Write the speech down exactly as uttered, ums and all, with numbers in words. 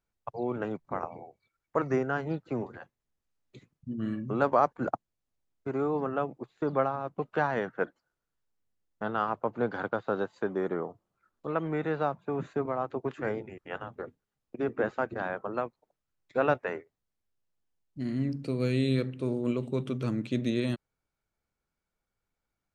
हो नहीं पड़ा हो, पर देना ही क्यों है? हम्म। मतलब आप ला रहे हो, मतलब उससे बड़ा तो क्या है फिर, है ना? आप अपने घर का सदस्य दे रहे हो, मतलब मेरे हिसाब से उससे बड़ा तो कुछ है ही नहीं, है ना? फिर ये पैसा क्या है, मतलब गलत है ये। हम्म, तो वही, अब तो उन लोग को तो धमकी दिए हैं।